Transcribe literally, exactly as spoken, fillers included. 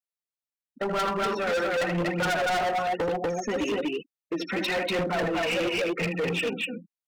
The well-preserved and revitalized Old City is protected by the A A Convention.